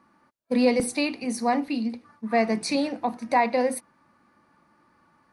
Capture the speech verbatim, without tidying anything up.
Real estate is one field where the chain of the titles